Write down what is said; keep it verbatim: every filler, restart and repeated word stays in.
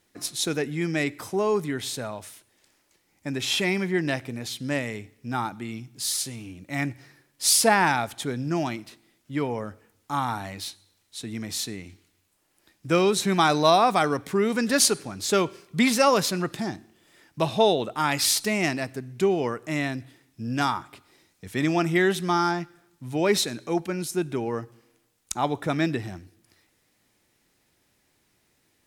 so that you may clothe yourself and the shame of your nakedness may not be seen. And salve to anoint your eyes so you may see. Those whom I love, I reprove and discipline. So be zealous and repent. Behold, I stand at the door and knock. If anyone hears my voice and opens the door, I will come into him